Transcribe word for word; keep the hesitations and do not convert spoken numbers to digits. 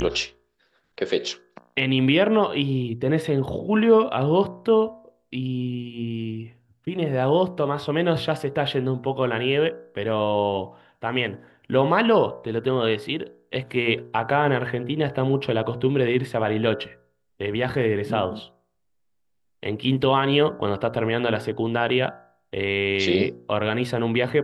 Bariloche. ¿Qué fecha? En invierno y tenés en julio, agosto y fines de agosto más o menos ya se está yendo un poco la nieve, pero también lo malo, te lo tengo que decir, es que acá en Argentina está mucho la costumbre de irse a Bariloche, de viaje de Ujú. egresados. En quinto año, cuando estás terminando la secundaria, eh, Sí. organizan un viaje